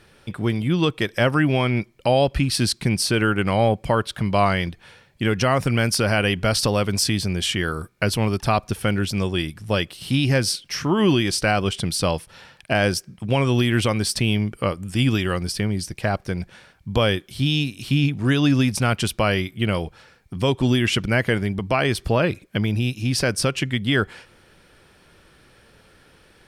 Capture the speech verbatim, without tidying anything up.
When you look at everyone, all pieces considered and all parts combined, you know, Jonathan Mensah had a best eleven season this year as one of the top defenders in the league. Like, he has truly established himself as one of the leaders on this team, uh, the leader on this team. He's the captain, but he he really leads not just by, you know, vocal leadership and that kind of thing, but by his play. I mean, he he's had such a good year.